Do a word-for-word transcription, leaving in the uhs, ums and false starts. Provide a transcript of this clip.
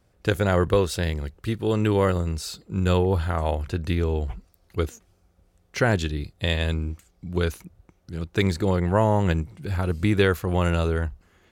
Tiff and I were both saying, like, people in New Orleans know how to deal with tragedy and with, you know, things going wrong and how to be there for one another.